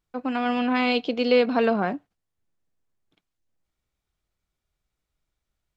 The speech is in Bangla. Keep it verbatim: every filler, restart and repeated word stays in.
তখন আমার মনে হয় রেখে দিলে ভালো হয়।